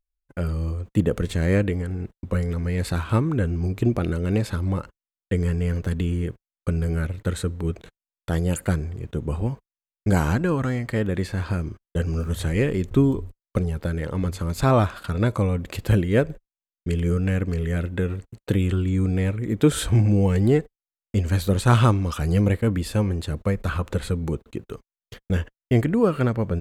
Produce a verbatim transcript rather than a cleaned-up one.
uh, tidak percaya dengan apa yang namanya saham, dan mungkin pandangannya sama dengan yang tadi pendengar tersebut tanyakan gitu, bahwa nggak ada orang yang kaya dari saham. Dan menurut saya itu pernyataan yang amat sangat salah, karena kalau kita lihat milioner, miliarder, triliuner itu semuanya investor saham, makanya mereka bisa mencapai tahap tersebut gitu. Nah, yang kedua kenapa penting?